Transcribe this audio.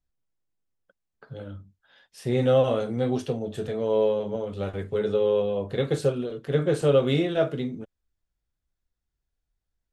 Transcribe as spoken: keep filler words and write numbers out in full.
Claro. Sí, no, a mí me gustó mucho. Tengo, vamos, la recuerdo. Creo que solo, creo que solo vi la primera.